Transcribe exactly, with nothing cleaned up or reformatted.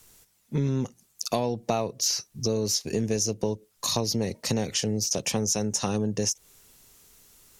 Mm, all about those invisible cosmic connections that transcend time and distance.